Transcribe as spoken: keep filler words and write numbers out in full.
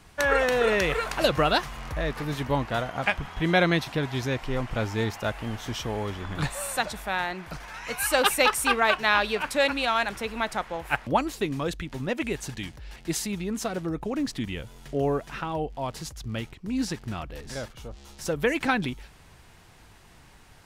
Hey! Hello, brother. É, tudo de bom, cara. Uh, Primeiramente, quero dizer que é um prazer estar aqui no Sushi hoje. Such a fan. It's so sexy right now. You've turned me on. I'm taking my top off. One thing most people never get to do is see the inside of a recording studio or how artists make music nowadays. Yeah, for sure. So very kindly,